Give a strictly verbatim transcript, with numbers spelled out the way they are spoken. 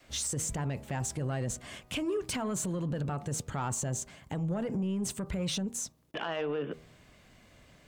systemic vasculitis. Can you tell us a little bit about this process and what it means for patients? I was